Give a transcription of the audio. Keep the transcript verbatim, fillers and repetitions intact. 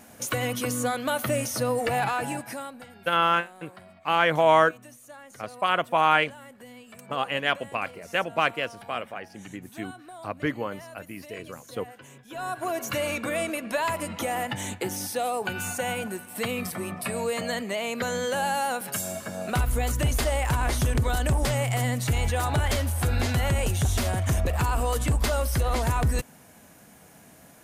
Kiss on my face, so where are you coming? On iHeart, uh, Spotify, uh, and Apple Podcasts. Apple Podcasts and Spotify seem to be the two uh, big ones uh, these days around. So your words, they bring me back again. It's so insane the things we do in the name of love. My friends, they say I should run away and change all my information, but I hold you close, so how could